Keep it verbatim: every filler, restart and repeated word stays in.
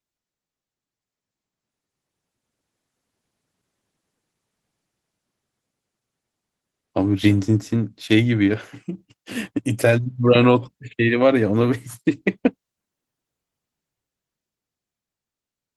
Abi Rin Tin Tin şey gibi ya. İtalyan Brano şeyi var ya ona benziyor.